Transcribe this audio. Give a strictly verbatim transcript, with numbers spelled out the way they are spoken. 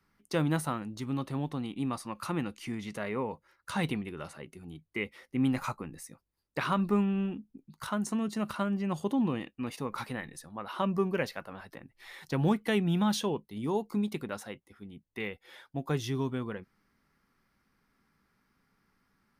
じゃあ皆さん自分の手元に今その亀の旧字体を書いてみてくださいっていうふうに言って、で、みんな書くんですよ。で、半分、そのうちの漢字のほとんどの人が書けないんですよ。まだ半分ぐらいしか頭に入ってないんで。じゃあもう一回見ましょうって、よーく見てくださいっていうふうに言って、もう一回じゅうごびょうぐらい